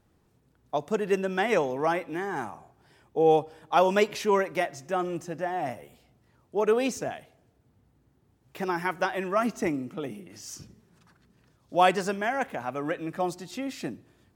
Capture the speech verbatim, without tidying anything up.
I'll put it in the mail right now. Or I will make sure it gets done today. What do we say? Can I have that in writing, please? Why does America have a written constitution?